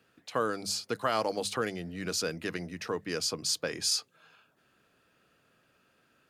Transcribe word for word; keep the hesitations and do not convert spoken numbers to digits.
turns, the crowd almost turning in unison, giving Eutropia some space.